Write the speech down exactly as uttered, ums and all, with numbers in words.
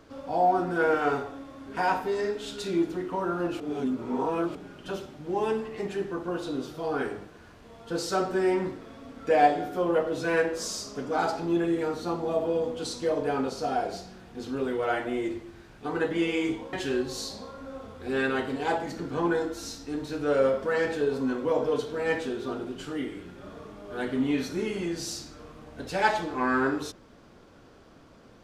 All in the half inch to three quarter inch. Just one entry per person is fine. Just something that you feel represents the glass community on some level, just scaled down to size is really what I need. I'm going to be inches, and I can add these components into the branches and then weld those branches onto the tree. And I can use these attachment arms